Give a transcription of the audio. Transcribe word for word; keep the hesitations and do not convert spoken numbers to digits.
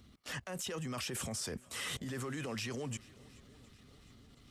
un tiers du marché français. Il évolue dans le giron du